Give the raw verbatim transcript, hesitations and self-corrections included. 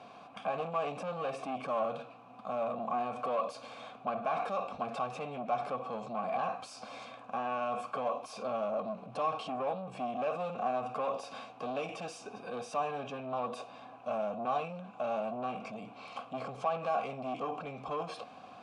And in my internal S D card, um, I have got my backup, my Titanium backup of my apps. I've got um, Darky ROM v eleven, and I've got the latest uh, CyanogenMod uh, nine uh, nightly. You can find that in the opening post.